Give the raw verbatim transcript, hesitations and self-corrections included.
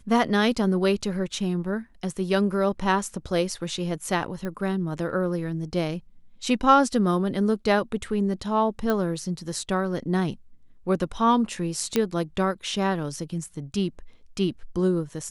That night, on the way to her chamber, as the young girl passed the place where she had sat with her grandmother earlier in the day, she paused a moment and looked out between the tall pillars into the starlit night, where the palm trees stood like dark shadows against the deep, deep blue of the sky.